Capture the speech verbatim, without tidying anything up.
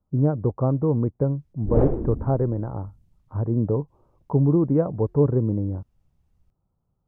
ᱤᱧᱟᱹᱜ ᱫᱚᱠᱟᱱ ᱫᱚ ᱢᱤᱫᱴᱟᱝ ᱵᱟᱹᱲᱤᱡ ᱴᱚᱴᱷᱟ ᱨᱮ ᱢᱮᱱᱟᱜᱼᱟ ᱟᱨ ᱤᱧ ᱫᱚ ᱠᱩᱢᱲᱩ ᱨᱮᱭᱟᱜ ᱵᱚᱛᱚᱨ ᱨᱮ ᱢᱤᱱᱟᱹᱧᱟ ᱾